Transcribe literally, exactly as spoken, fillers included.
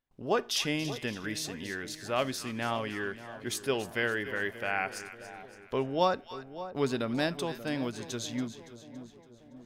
What changed in recent years? Because obviously now you're you're still very, very fast. But what was it a mental thing? Was it just you